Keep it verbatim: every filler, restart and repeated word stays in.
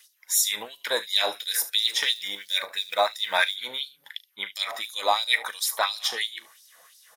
Si nutre di altre specie di invertebrati marini, in particolare crostacei,